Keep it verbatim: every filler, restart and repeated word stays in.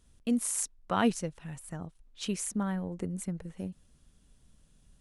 In spite of herself, she smiled in sympathy.